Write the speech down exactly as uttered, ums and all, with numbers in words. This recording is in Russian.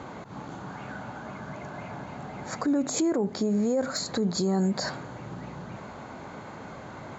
включи руки вверх студент